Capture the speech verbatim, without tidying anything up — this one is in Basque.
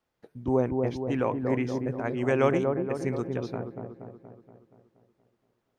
duen estilo gris eta gibel hori ezin dut jasan.